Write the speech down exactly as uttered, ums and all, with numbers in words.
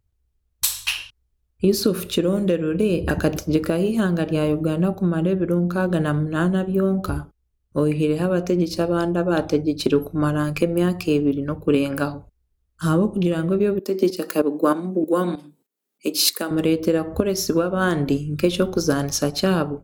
Yusuf Kironde Lule akategekaho ihanga rya Uganda kumara ebiro nkaaga na munaana byonka, oihireho abateegyeki abandi abategekire kumara nk'emyaka ebiri n'okurengaho. Ahabw'okugira ngu eby'obuteegyeki akabigwamu bugwamu, eki kikamureetera kukoresibwa abandi nk'ekyokuzaanisa kyabo